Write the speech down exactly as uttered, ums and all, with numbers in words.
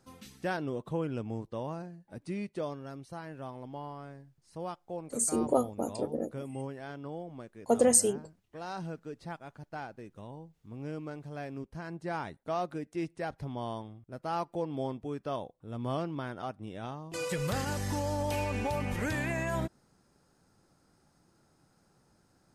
cha nụ khôi là mù tối chứ tròn làm sai rong là moi xóa con cái cao mồn có cơ mồi ăn nó mày cứ lá hơi cứ chắc akata thì có mà người mang khai nụ than chạy có cứ chỉ chạp thầm mong là tao con mồn bùi tàu là mớn màn ọt nhỉ áo chẳng má con mồn riêng